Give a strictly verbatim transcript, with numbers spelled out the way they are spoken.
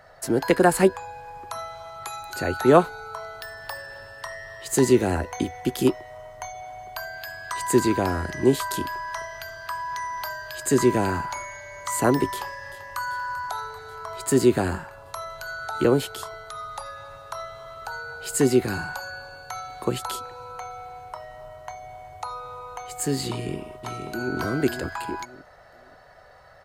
つむってください。じゃあ行くよ。羊が一匹、羊が二匹、羊が三匹、羊が四匹、羊が五匹。羊何匹だっけ？